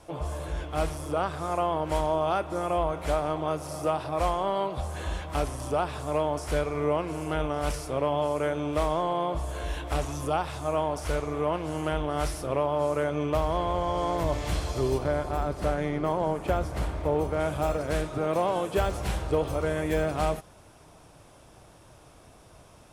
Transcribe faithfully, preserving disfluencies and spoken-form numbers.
الزهرا ما أدراك ما الزهرا الزهرا سر من أسرار الله الزهرا سر من أسرار الله روح اعطیناک است فوق هر ادراج است زهره هفت